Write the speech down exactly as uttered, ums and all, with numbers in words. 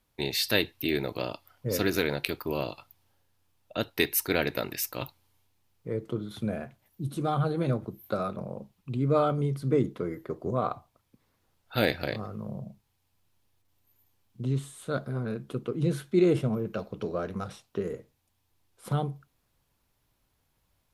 にしたいっていうのが、それえぞれの曲はあって作られたんですか？ええっとですね、一番初めに送ったあの「リバー・ミーツ・ベイ」という曲は、はいはい。あの実際、えーちょっとインスピレーションを得たことがありまして、サン